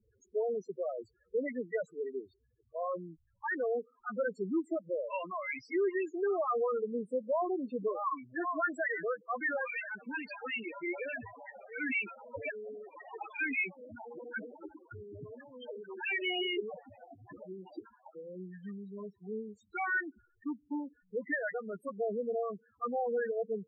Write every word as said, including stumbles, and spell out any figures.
Strongly surprised. Let me just guess what it is. Um, I know. I bet it's a new football. Oh, no. You just knew I wanted a new football, didn't you, bro? Um, just one second, Bert. I'll be right back. Please explain it to you. Ernie. Ernie. Ernie. Stern. Okay, I got my football helmet on. I'm all ready to open